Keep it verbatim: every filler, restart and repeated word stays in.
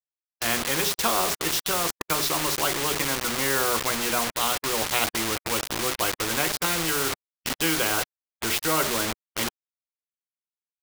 And, and it's tough. It's tough because it's almost like looking in the mirror when you don't not real happy with what you look like. But the next time you're you do that, you're struggling,